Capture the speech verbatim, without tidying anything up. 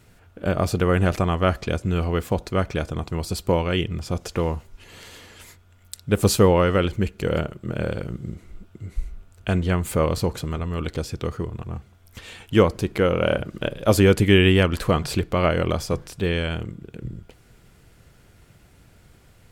Alltså det var en helt annan verklighet. Nu har vi fått verkligheten att vi måste spara in. Så att då... Det försvårar ju väldigt mycket en jämförelse också med de olika situationerna. Jag tycker, alltså jag tycker det är jävligt skönt att slippa Raiola, så att det